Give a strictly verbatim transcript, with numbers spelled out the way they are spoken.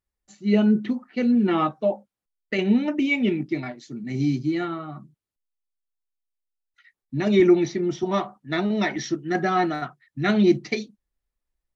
sian thu khen na to teng ding in kingai sun nei hiam nang ilung sim sunga nang ngai sut nadana nang i thei